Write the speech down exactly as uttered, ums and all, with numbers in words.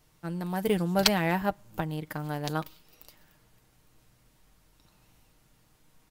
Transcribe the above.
அந்த மாதிரி ரொம்பவே அழகாக பண்ணியிருக்காங்க அதெல்லாம்.